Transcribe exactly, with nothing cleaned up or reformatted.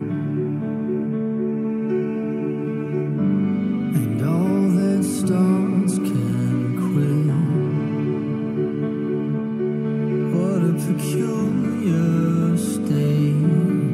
And all that stars can quit. What a peculiar state.